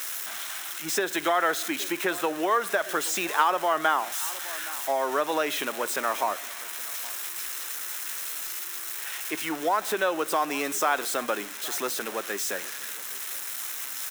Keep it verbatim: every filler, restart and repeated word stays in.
He says to guard our speech because the words that proceed out of our mouths are a revelation of what's in our heart. If you want to know what's on the inside of somebody, just listen to what they say.